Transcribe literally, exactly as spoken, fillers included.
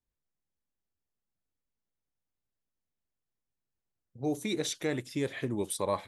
هو في أشكال كثير حلوة بصراحة